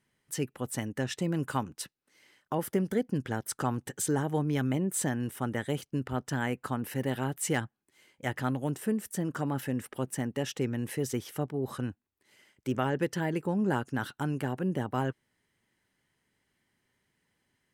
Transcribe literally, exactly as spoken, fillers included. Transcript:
achtzig Prozent der Stimmen kommt. Auf dem dritten Platz kommt Sławomir Mencen von der rechten Partei Konfederacja. Er kann rund fünfzehn Komma fünf Prozent der Stimmen für sich verbuchen. Die Wahlbeteiligung lag nach Angaben der Wahl